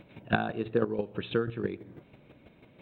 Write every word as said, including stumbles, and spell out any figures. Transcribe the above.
uh, is their role for surgery.